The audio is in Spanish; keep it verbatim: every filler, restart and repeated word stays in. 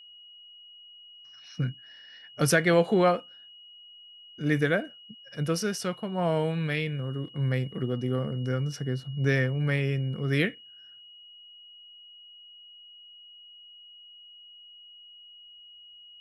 O sea que vos jugabas, literal. Entonces sos como un main, Ur- un main Urgot, digo, ¿de dónde saqué eso? De un main Udyr.